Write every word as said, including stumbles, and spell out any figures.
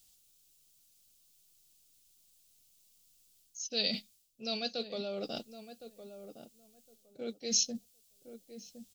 Sí, no me tocó la verdad. No me tocó la verdad. Creo que sí. Creo que sí.